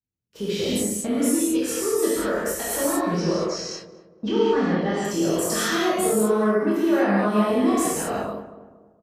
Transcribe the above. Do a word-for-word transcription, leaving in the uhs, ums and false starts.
and receive exclusive perks at select resorts. You'll find the best deals to highlight Zilara Riviera Maya in Mexico.